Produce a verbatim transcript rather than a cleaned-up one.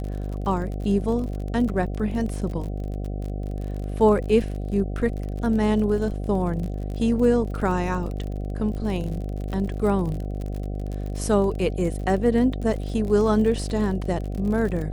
are evil and reprehensible. For if you prick a man with a thorn, he will cry out, complain, and groan. So it is evident that he will understand that murder